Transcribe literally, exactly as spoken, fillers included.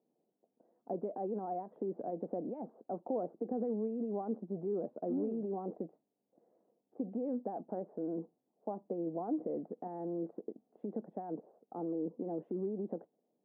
I did, I, you know, I actually, I just said, yes, of course, because I really wanted to do it. I mm. really wanted to give that person what they wanted, and she took a chance on me. You know, she really took